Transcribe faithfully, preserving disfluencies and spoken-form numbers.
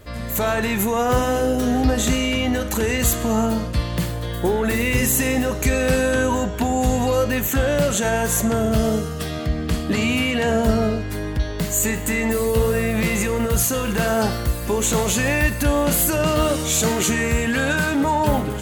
Fallait voir, imagine notre espoir. On laissait nos cœurs au pouvoir des fleurs jasmin, lilas. C'était nos révisions, nos soldats, pour changer tout ça, changer le monde.